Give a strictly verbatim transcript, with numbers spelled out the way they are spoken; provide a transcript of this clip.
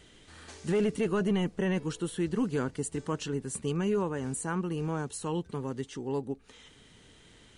Dve ili tri godine pre nego što su i drugi orkestri počeli da snimaju, ovaj ansambl imao je apsolutno vodeću ulogu.